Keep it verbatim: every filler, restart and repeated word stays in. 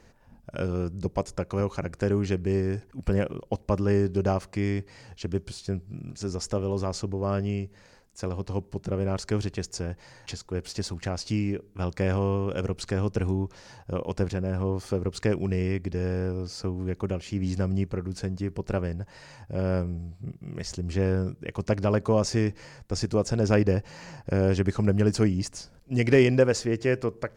dopad takového charakteru, že by úplně odpadly dodávky, že by prostě se zastavilo zásobování celého toho potravinářského řetězce. Česko je prostě součástí velkého evropského trhu, otevřeného v Evropské unii, kde jsou jako další významní producenti potravin. Myslím, že jako tak daleko asi ta situace nezajde, že bychom neměli co jíst. Někde jinde ve světě to tak